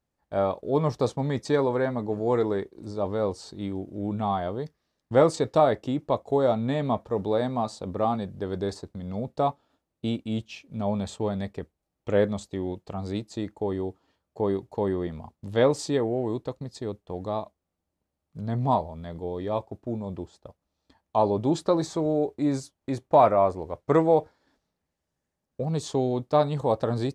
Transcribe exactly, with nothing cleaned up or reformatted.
Uh, ono što smo mi cijelo vrijeme govorili za Vels i u, u najavi, Vels je ta ekipa koja nema problema se braniti devedeset minuta i ići na one svoje neke prednosti u tranziciji koju, koju, koju ima. Vels je u ovoj utakmici od toga ne malo, nego jako puno odustao. Ali odustali su iz, iz par razloga. Prvo, oni su, ta njihova tranzicija